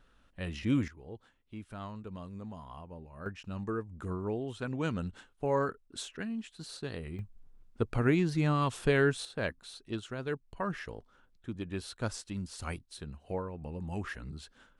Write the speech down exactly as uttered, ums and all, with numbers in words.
As usual, he found among the mob a large number of girls and women, for, strange to say, the Parisian fair sex is rather partial to the disgusting sights and horrible emotions